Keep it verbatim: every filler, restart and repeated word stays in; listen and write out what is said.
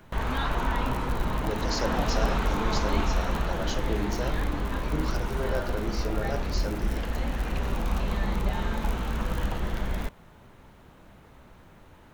Nekazarintza, abeltzaintza eta basogintza hiru jarduera tradizionalak izan dira.